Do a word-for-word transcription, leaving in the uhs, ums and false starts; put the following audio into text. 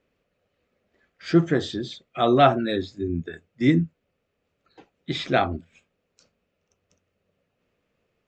Şüphesiz Allah nezdinde din İslam'dır.